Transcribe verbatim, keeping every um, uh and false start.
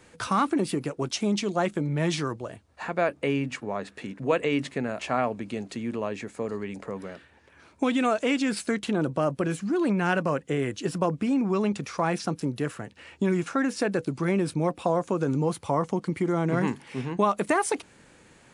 confidence you'll get will change your life immeasurably. How about age-wise, Pete? What age can a child begin to utilize your photo reading program? Well, you know, age is thirteen and above, but it's really not about age. It's about being willing to try something different. You know, you've heard it said that the brain is more powerful than the most powerful computer on Earth. Mm-hmm, mm-hmm. Well, if that's the